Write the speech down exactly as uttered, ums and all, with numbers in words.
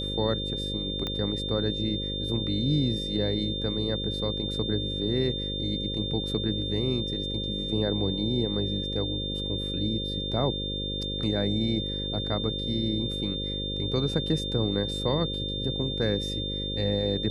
muito forte, assim, porque é uma história de zumbis, e aí também a pessoa tem que sobreviver, e, e tem poucos sobreviventes, eles têm que viver em harmonia, mas eles têm alguns conflitos e tal. E aí acaba que, enfim, tem toda essa questão, né? Só que o que, que acontece? É,